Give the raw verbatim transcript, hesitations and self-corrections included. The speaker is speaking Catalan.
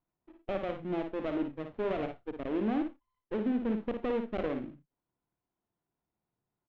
La desnaturalització de les proteïnes és un concepte diferent.